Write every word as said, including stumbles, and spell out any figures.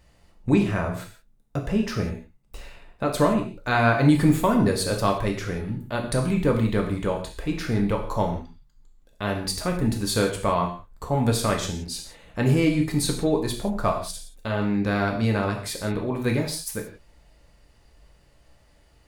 we have a Patreon. That's right, uh, and you can find us at our Patreon at w w w dot patreon dot com and type into the search bar Conversations, and here you can support this podcast and uh, me and Alex and all of the guests that